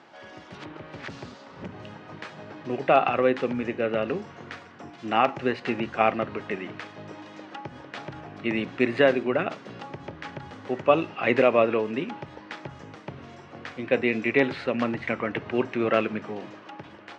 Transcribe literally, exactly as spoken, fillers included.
నూట అరవై తొమ్మిది గజాలు నార్త్ వెస్ట్ ఇది కార్నర్ బిట్ ఇది ఇది పిర్జాదిగూడ ఉప్పల్ హైదరాబాద్లో ఉంది. ఇంకా దీని డీటెయిల్స్ సంబంధించినటువంటి పూర్తి వివరాలు మీకు